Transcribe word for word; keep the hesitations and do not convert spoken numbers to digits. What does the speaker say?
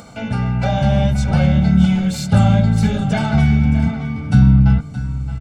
That's when you start to doubt.